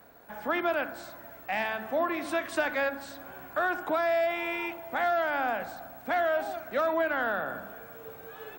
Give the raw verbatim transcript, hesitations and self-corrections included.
Three minutes and forty-six seconds. Earthquake Paris. Paris, your winner.